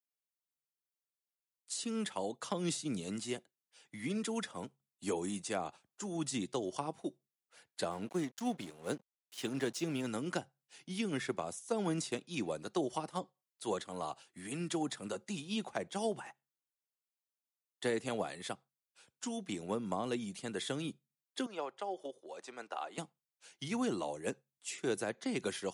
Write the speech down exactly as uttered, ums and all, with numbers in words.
清朝康熙年间，云州城有一家朱记豆花铺，掌柜朱炳文凭着精明能干，硬是把三文钱一碗的豆花汤做成了云州城的第一块招牌。这天晚上，朱炳文忙了一天的生意，正要招呼伙计们打烊，一位老人却在这个时候